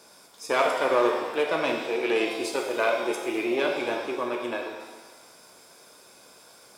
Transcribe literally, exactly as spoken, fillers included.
Se ha restaurado completamente el edificio de la destilería y la antigua maquinaria.